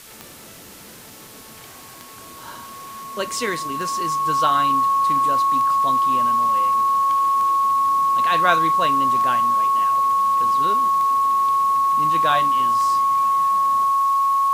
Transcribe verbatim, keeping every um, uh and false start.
Like, seriously, this is designed to just be clunky and annoying. Like, I'd rather be playing Ninja Gaiden right now, because uh, Ninja Gaiden is